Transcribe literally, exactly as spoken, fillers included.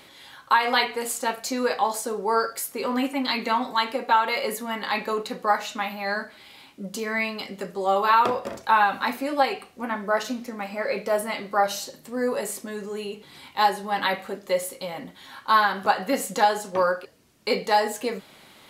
I like this stuff too. It also works. The only thing I don't like about it is when I go to brush my hair during the blowout. Um, I feel like when I'm brushing through my hair, it doesn't brush through as smoothly as when I put this in. Um, but this does work. It does give